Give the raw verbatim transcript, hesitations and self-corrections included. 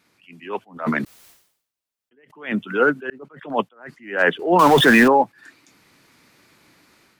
Quindío fundamental. Les cuento, yo les digo pues como otras actividades. Uno, hemos tenido